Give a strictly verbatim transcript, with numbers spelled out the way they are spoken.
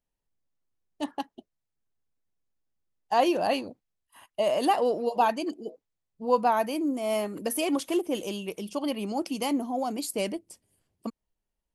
أيوه، أيوه. آآ لأ و وبعدين و وبعدين بس هي مشكلة ال ال الشغل الremotely ده إن هو مش ثابت.